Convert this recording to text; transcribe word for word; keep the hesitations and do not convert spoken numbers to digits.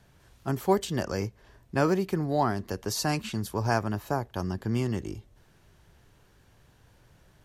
Unfortunately, nobody can warrant that the sanctions will have an effect on the community.